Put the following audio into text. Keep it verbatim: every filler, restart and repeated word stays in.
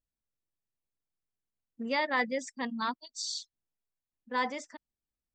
यार राजेश खन्ना कुछ, राजेश खन्ना।